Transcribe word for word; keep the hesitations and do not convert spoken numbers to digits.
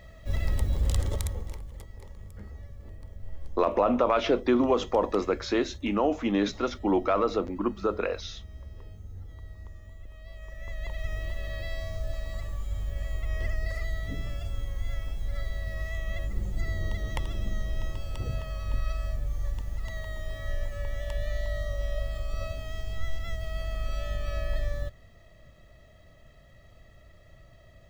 La planta baixa té dues portes d'accés i nou finestres col·locades en grups de tres.